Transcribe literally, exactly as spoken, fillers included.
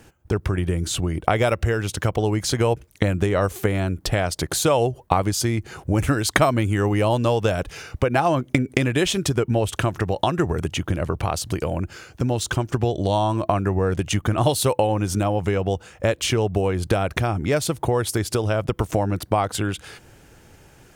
they're pretty dang sweet. I got a pair just a couple of weeks ago, and they are fantastic. So, obviously, winter is coming here. We all know that. But now, in, in addition to the most comfortable underwear that you can ever possibly own, the most comfortable long underwear that you can also own is now available at chill boys dot com. Yes, of course, they still have the performance boxers.